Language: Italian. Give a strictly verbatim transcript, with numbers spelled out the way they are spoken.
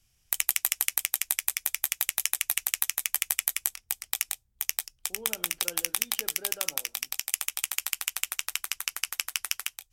Una mitragliatrice Breda Mod.